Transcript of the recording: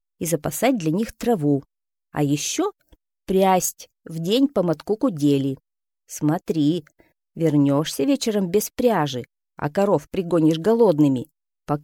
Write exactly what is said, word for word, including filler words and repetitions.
и запасать для них траву, а еще прясть в день по мотку кудели. Смотри, вернешься вечером без пряжи, а коров пригонишь голодными, по